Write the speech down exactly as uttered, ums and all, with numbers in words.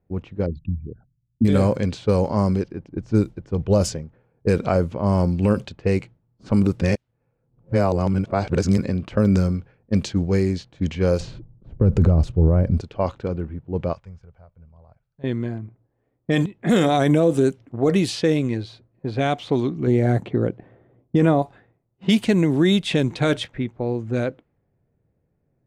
what you guys do here, you yeah. know, and so um, it, it, it's a it's a blessing. It I've um learned to take some of the things, yeah, allow them in, and turn them into ways to just spread the gospel, right, and to talk to other people about things that have happened in my life. Amen. And I know that what he's saying is is absolutely accurate. You know, he can reach and touch people that